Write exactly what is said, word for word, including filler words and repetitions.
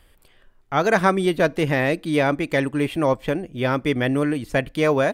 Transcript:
अगर हम ये चाहते हैं कि यहाँ पे कैलकुलेशन ऑप्शन यहाँ पे मैनुअल सेट किया हुआ है,